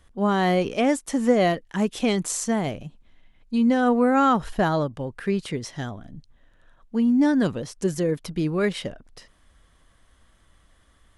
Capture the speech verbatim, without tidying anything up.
Why, as to that, I can't say. You know, we're all fallible creatures, Helen. We none of us deserve to be worshipped.